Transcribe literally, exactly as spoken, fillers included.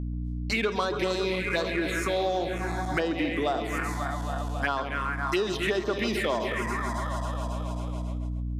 Eat of my game that your soul may be blessed. Now, is Jacob Esau?